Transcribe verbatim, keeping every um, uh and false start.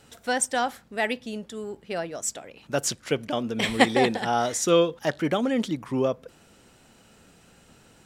First off, very keen to hear your story. That's a trip down the memory lane. Uh, so I predominantly grew up